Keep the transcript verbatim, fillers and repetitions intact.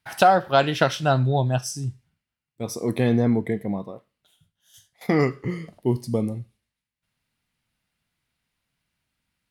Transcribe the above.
Acteur pour aller chercher dans le bois, merci. Personne, aucun aime, aucun commentaire. Pauvre petit bonhomme.